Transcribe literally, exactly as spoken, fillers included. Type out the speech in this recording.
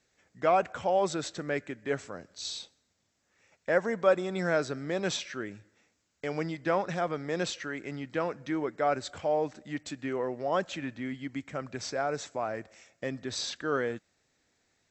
God calls us to make a difference. Everybody in here has a ministry. And when you don't have a ministry and you don't do what God has called you to do or wants you to do, you become dissatisfied and discouraged.